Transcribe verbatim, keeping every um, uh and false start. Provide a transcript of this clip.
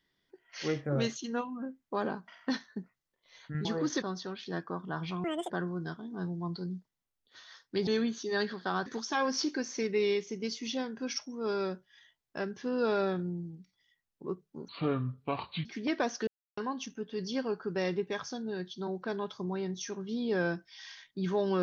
Oui, c'est vrai. Mais sinon, euh, voilà. Mm. Du coup, Oui. c'est attention, je suis d'accord, l'argent, c'est pas le bonheur, hein, à un moment donné. Mais, mais oui, sinon, il faut faire attention. Pour ça aussi que c'est des, c'est des sujets un peu, je trouve, euh, un peu euh, Enfin, parti. particuliers parce que finalement, tu peux te dire que ben, des personnes qui n'ont aucun autre moyen de survie, euh, ils vont